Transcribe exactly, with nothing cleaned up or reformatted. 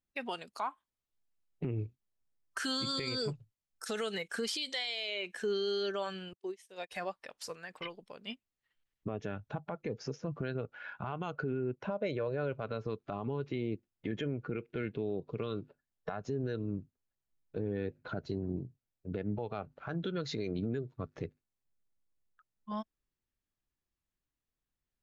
해보니까 응, 빅뱅이 그 터? 그러네. 그 시대에 그런 보이스가 걔밖에 없었네. 그러고 보니. 맞아. 탑밖에 없었어. 그래서 아마 그 탑의 영향을 받아서 나머지 요즘 그룹들도 그런 낮은 음을 가진 멤버가 한두 명씩은 있는 것 같아. 어,